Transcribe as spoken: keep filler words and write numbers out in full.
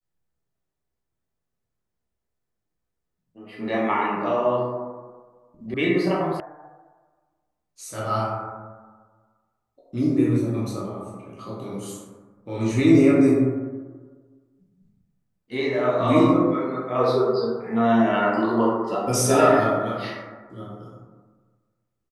مش مجمع عندي اه. بيلبس رقم سبعة. مين بيلبس رقم سبعة في الخط نص؟ هو مش فيني يا ابني؟ ايه ده اه فيني. اه اه سوري سوري انا اتلخبطت صح بس لا لا لا لا لا.